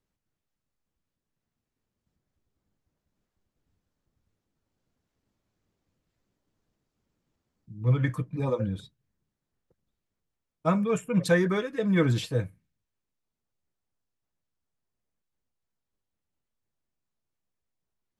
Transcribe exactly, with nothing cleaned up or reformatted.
Bunu bir kutlayalım diyorsun. Tamam dostum, çayı böyle demliyoruz işte.